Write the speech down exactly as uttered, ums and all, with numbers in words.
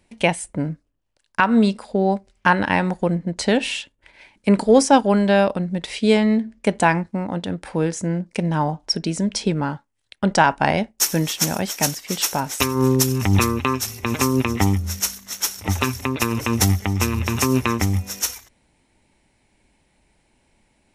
Gästen am Mikro an einem runden Tisch, in großer Runde und mit vielen Gedanken und Impulsen genau zu diesem Thema. Und dabei wünschen wir euch ganz viel Spaß.